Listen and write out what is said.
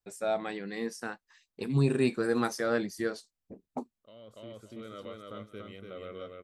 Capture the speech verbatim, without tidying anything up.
salsa, mayonesa. Es muy rico, es demasiado delicioso. Oh, sí, se suena bastante bien, la verdad.